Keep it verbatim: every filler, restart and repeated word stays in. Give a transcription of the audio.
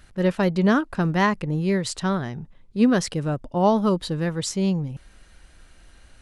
But if I do not come back in a year's time, you must give up all hopes of ever seeing me."